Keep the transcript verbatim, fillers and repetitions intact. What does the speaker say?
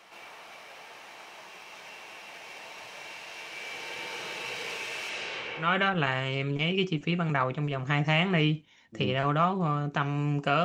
Nói đó là em nháy cái chi phí ban đầu trong vòng hai tháng đi, thì Ừm. đâu đó, ơ, tầm cỡ